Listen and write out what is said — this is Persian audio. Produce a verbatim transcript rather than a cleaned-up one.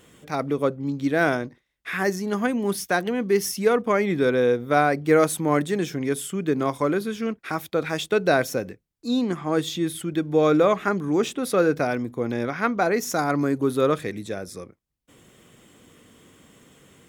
تبلیغات میگیرن هزینه‌های مستقیم بسیار پایینی داره و گراس مارجینشون یا سود ناخالصشون هفتاد هشتاد درصده. این حاشیه سود بالا هم رشد رو ساده تر میکنه و هم برای سرمایه گذارا خیلی جذابه.